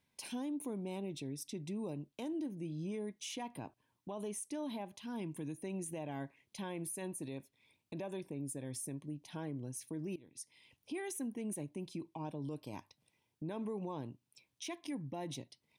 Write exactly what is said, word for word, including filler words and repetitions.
Time for managers to do an end-of-the-year checkup while they still have time for the things that are time-sensitive and other things that are simply timeless for leaders. Here are some things I think you ought to look at. Number one, check your budget.